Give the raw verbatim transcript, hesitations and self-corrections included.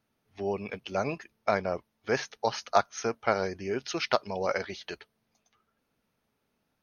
wurden entlang einer West-Ost-Achse parallel zur Stadtmauer errichtet.